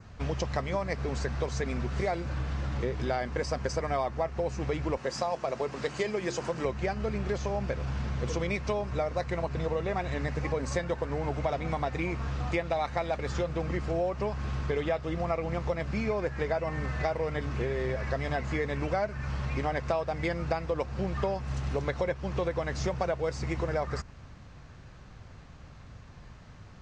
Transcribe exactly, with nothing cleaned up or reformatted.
Muchos camiones, este es un sector semi-industrial. Eh, las empresas empezaron a evacuar todos sus vehículos pesados para poder protegerlos y eso fue bloqueando el ingreso de bomberos. El suministro, la verdad es que no hemos tenido problemas en, en este tipo de incendios. Cuando uno ocupa la misma matriz tiende a bajar la presión de un grifo u otro, pero ya tuvimos una reunión con Envío, desplegaron carros en el, eh, camiones aljibe en el lugar y nos han estado también dando los puntos, los mejores puntos de conexión para poder seguir con el abastecimiento.